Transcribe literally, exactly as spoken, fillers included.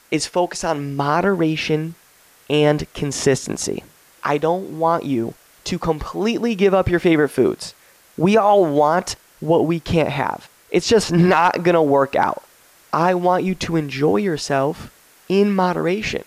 is focus on moderation and consistency. I don't want you to completely give up your favorite foods. We all want what we can't have. It's just not going to work out. I want you to enjoy yourself in moderation.